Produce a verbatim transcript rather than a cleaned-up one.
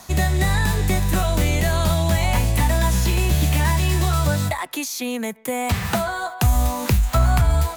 なんて遠い色へ新しい光を抱きしめて